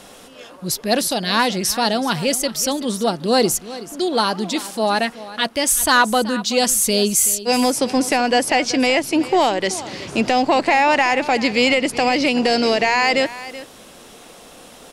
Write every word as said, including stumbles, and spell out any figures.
Os personagens farão a recepção dos doadores do lado de fora até sábado, dia seis. O almoço funciona das sete e meia às cinco horas. Então, qualquer horário pode vir, eles estão agendando o horário.